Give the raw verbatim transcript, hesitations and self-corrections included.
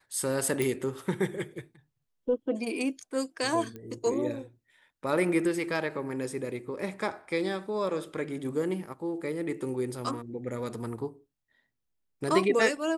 Sesedih itu. Seperti itu kah? Sesedih itu ya. Oh, Paling gitu sih Kak rekomendasi dariku. Eh Kak, kayaknya aku harus pergi juga nih. Aku kayaknya ditungguin sama oh, beberapa temanku. Nanti oh, kita boleh, boleh.